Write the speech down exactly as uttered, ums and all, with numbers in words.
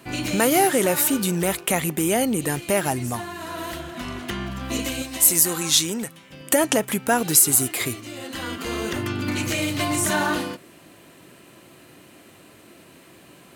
Mayer est la fille d'une mère caribéenne et d'un père allemand. Ses origines teintent la plupart de ses écrits.